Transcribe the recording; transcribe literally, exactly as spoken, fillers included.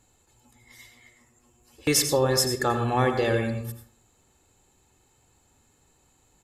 His poems became more daring.